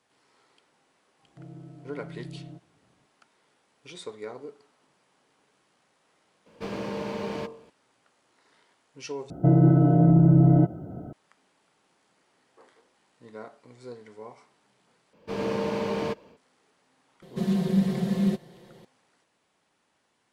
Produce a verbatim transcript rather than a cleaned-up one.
Je l'applique, je sauvegarde, je reviens. Et là, vous allez le voir.